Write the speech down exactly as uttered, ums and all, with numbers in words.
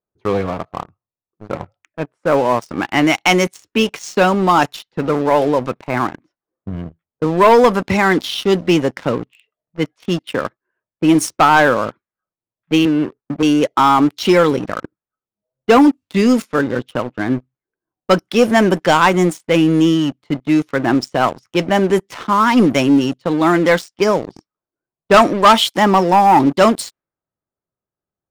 it's really a lot of fun. So that's so awesome, and and it speaks so much to the role of a parent. Mm-hmm. The role of a parent should be the coach, the teacher, the inspirer, the the um, cheerleader. Don't do for your children, but give them the guidance they need to do for themselves. Give them the time they need to learn their skills. Don't rush them along. Don't